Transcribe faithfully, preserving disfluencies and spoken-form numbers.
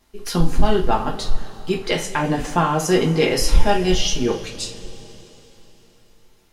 Zum Vollbart gibt es eine Phase, in der es höllisch juckt.